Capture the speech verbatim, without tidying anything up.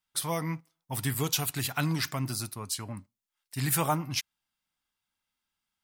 Volkswagen auf die wirtschaftlich angespannte Situation. Die Lieferanten